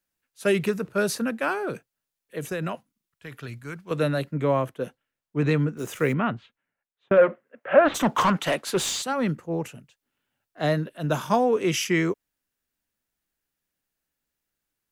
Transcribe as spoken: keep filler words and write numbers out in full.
So you give the person a go. If they're not particularly good, well, then they can go after within the three months. So personal contacts are so important. And, and the whole issue